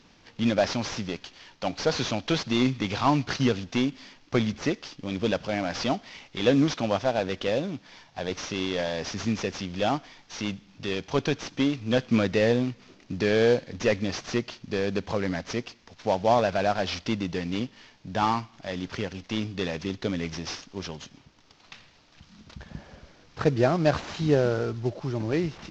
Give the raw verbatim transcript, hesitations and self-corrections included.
l'innovation civique. Donc ça, ce sont tous des, des grandes priorités politiques au niveau de la programmation. Et là, nous, ce qu'on va faire avec elle, avec ces, euh, ces initiatives-là, c'est de prototyper notre modèle de diagnostic de, de problématiques pour pouvoir voir la valeur ajoutée des données dans euh, les priorités de la ville comme elle existe aujourd'hui. Très bien, merci euh, beaucoup Jean-Noé.